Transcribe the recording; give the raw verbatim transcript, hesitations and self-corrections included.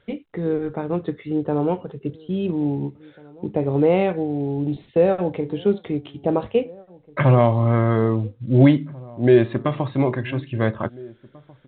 que, par exemple, te cuisine ta maman quand tu étais petit, ou, ou ta grand-mère, ou une sœur, ou quelque chose que, qui t'a marqué? Alors, euh, oui, mais c'est pas forcément quelque chose qui va être